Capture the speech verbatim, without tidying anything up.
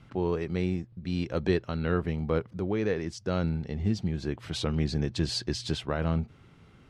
it may be a bit unnerving, but the way that it's done in his music, for some reason, it just it's just right on